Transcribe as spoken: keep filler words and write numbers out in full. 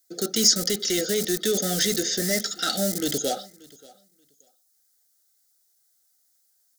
Les côtés sont éclairés de deux rangées de fenêtres à angle droit.